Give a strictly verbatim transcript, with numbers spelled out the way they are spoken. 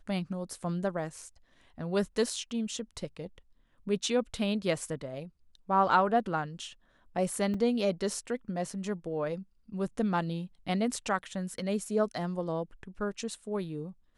banknotes from the rest, and with this steamship ticket, which you obtained yesterday, while out at lunch, by sending a district messenger boy with the money and instructions in a sealed envelope to purchase for you